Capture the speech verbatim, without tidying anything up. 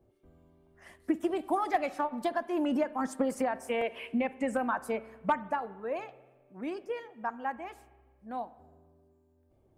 পৃথিবীর কোন জায়গায় সব জায়গাতেই মিডিয়া কনস্পিরেসি আছে, নেপটিজম আছে, but the way we till Bangladesh, no.